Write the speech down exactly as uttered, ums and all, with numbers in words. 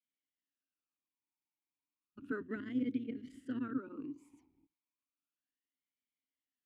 a variety of sorrows,